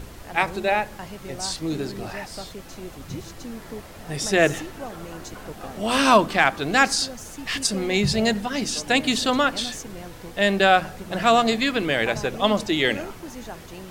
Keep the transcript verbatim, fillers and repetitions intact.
After that, it's smooth as glass. They said, "Wow, Captain, that's that's amazing advice. Thank you so much." And uh, and how long have you been married? I said, "Almost a year now."